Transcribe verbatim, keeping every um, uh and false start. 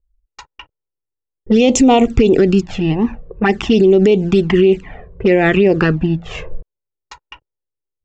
Liet mar piny odiechieng' ma kiny nobed digri piero ariyo gabich.